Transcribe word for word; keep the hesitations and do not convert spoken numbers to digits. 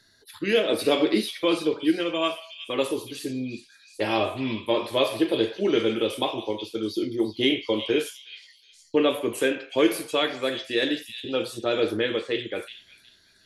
Früher, also da wo ich quasi noch jünger war, war das noch so ein bisschen, ja, hm, war, du warst auf jeden Fall der Coole, wenn du das machen konntest, wenn du es irgendwie umgehen konntest. hundert Prozent. Heutzutage, sage ich dir ehrlich, die Kinder wissen teilweise mehr über Technik als ich.